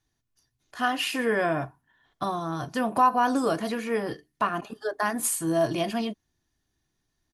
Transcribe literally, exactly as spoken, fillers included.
它是，呃，这种刮刮乐，它就是把那个单词连成一，